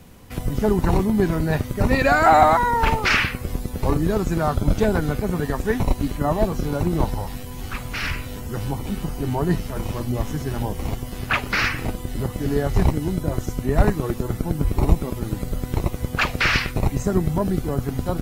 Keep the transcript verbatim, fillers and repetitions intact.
Vi saluta con número en la escalera. Olvidarse la cuchara en la taza de café y clavársela en un ojo. Los mosquitos te molestan cuando haces el amor. Los que le haces preguntas de algo y te responden con otra pregunta. Pisar un vómito al sentarte